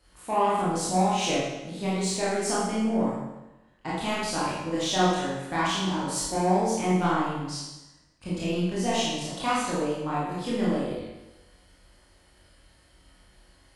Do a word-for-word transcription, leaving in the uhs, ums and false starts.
Far from the small ship he had discovered something more, a campsite with a shelter fashioned out of spalls and vines, containing possessions a castaway might have accumulated.